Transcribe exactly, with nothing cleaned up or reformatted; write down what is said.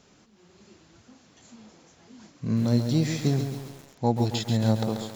найди фильм облачный атлас